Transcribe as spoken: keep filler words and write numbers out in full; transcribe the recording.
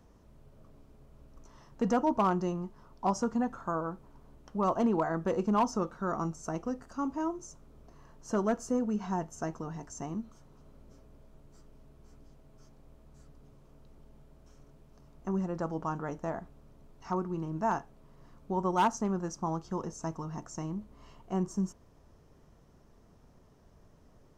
The double bonding also can occur, well, anywhere, but it can also occur on cyclic compounds. So let's say we had cyclohexane, and we had a double bond right there. How would we name that? Well, the last name of this molecule is cyclohexane, and since